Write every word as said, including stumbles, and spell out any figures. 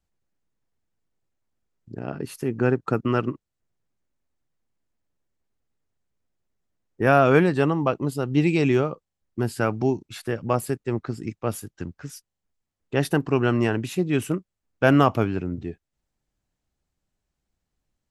Ya işte garip kadınların, ya öyle canım, bak mesela biri geliyor, mesela bu işte bahsettiğim kız, ilk bahsettiğim kız gerçekten problemli, yani bir şey diyorsun, ben ne yapabilirim diyor.